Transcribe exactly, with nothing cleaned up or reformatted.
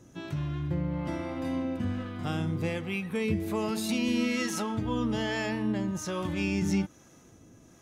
I'm very grateful she is a woman and so easy